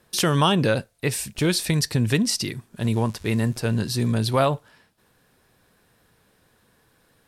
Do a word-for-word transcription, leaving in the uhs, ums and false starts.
Just a reminder, if Josephine's convinced you and you want to be an intern at Zuma as well,